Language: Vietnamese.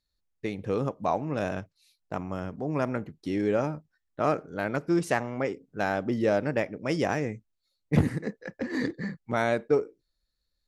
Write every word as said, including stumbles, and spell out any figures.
tiền thưởng học bổng là tầm bốn mươi lăm năm mươi triệu rồi đó. Đó là nó cứ săn mấy là bây giờ nó đạt được mấy giải rồi. Mà tôi